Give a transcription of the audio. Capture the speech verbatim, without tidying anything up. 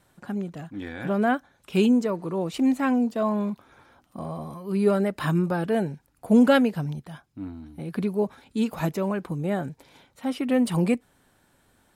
합니다. 예. 그러나 개인적으로 심상정 어, 의원의 반발은 공감이 갑니다. 음. 예, 그리고 이 과정을 보면 사실은 정계